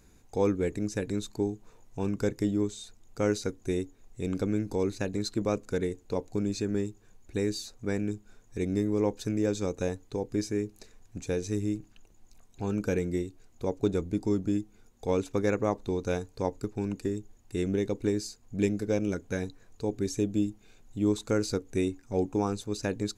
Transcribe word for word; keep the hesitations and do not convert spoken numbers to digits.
Call waiting settings को on करके use कर सकते। इनकमिंग कॉल सेटिंग्स की बात करें तो आपको नीचे में फ्लैश व्हेन रिंगिंग वाला ऑप्शन दिया जाता है, तो आप इसे जैसे ही ऑन करेंगे तो आपको जब भी कोई भी कॉल्स वगैरह प्राप्त होता है तो आपके फ़ोन के कैमरे का फ्लैश ब्लिंक करने लगता है, तो आप इसे भी यूज़ कर सकते। Auto answer settings